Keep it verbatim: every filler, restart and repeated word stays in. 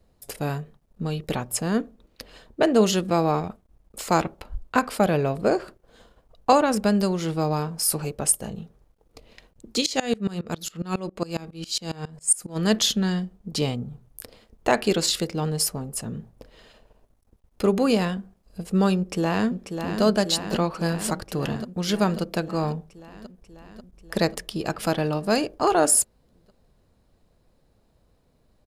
mojej pracy. Będę używała farb akwarelowych oraz będę używała suchej pasteli. Dzisiaj w moim Art Journalu pojawi się słoneczny dzień, taki rozświetlony słońcem. Próbuję w moim tle, tle dodać tle, trochę tle, faktury. Tle, Używam do tego kredki akwarelowej oraz